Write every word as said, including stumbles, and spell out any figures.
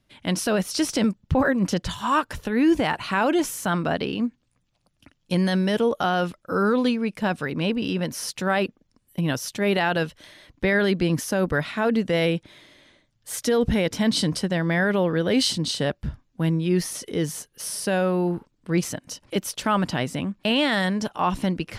And so it's just important to talk through that. How does somebody in the middle of early recovery, maybe even straight, you know, straight out of barely being sober, how do they still pay attention to their marital relationship when use is so recent? It's traumatizing. And often because